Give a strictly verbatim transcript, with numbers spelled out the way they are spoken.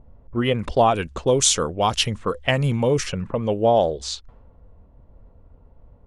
Brian plodded closer, watching for any motion from the walls.